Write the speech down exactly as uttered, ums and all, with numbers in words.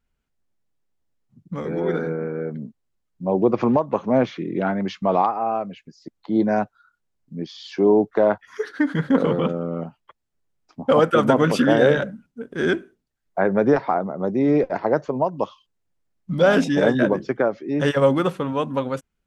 موجودة اهي. آه، موجودة في المطبخ ماشي، يعني مش ملعقة، مش بالسكينة، مش شوكة. آه، هو انت في ما بتاكلش المطبخ بيها اهي. يعني؟ ايه؟ أهي، ما دي ح- ما دي حاجات في المطبخ، يعني ماشي، فاهم، يعني بمسكها في هي ايدي. موجودة في المطبخ بس.